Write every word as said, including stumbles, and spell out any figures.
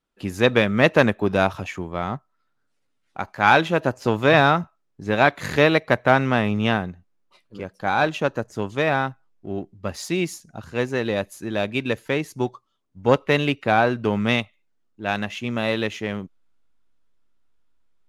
כי זה באמת הנקודה החשובה, הקהל שאתה צובע זה רק חלק קטן מהעניין, כי הקהל שאתה צובע הוא בסיס אחרי זה להצ... להגיד לפייסבוק, בוא תן לי קהל דומה לאנשים האלה שהם